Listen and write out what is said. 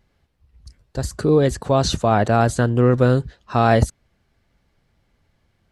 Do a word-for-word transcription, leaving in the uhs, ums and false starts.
The school is classified as an urban high school.